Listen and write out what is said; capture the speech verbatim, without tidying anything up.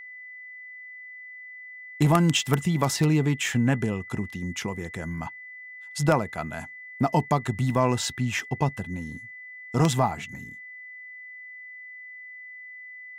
Ivan čtvrtý. Vasiljevič nebyl krutým člověkem. Zdaleka ne. Naopak býval spíš opatrný, rozvážný.